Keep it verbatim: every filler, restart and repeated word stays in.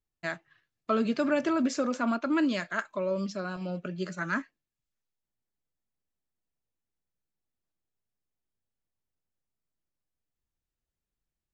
Ya. Kalau gitu berarti lebih seru sama temen ya, Kak, kalau misalnya mau pergi ke sana?